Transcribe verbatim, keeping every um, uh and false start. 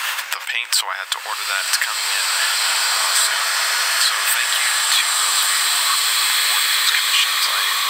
the paint, so I had to order that. It's coming in uh, soon. So thank you to those of you who ordered those commissions. I